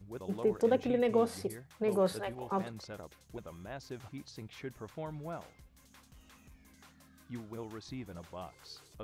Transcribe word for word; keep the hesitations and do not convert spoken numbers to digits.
E tem todo aquele negócio, negócio né, com alto. You will receive in a box a